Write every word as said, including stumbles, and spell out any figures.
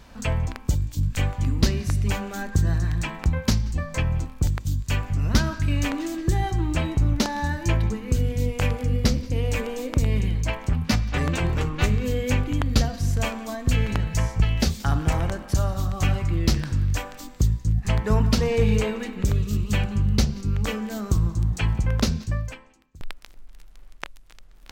You're wasting my time. How can you love me the right way when you already love someone else? I'm not a toy girl. Don't play here with me.